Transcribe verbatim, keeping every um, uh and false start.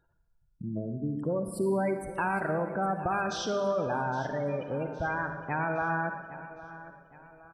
Munduko zuaitz arroka basolare eta alak